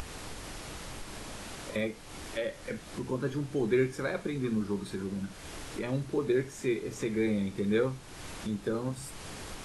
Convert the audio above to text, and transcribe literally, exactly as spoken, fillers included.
É, é, é por conta de um poder que você vai aprender no jogo você jogando. É um poder que você, você ganha, entendeu? Então